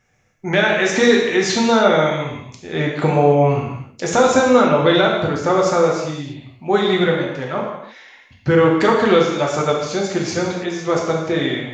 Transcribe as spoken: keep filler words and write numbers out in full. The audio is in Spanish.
Mira, es que es una, eh, como, está basada en una novela, pero está basada así muy libremente, ¿no? Pero creo que los- las adaptaciones que le hicieron es bastante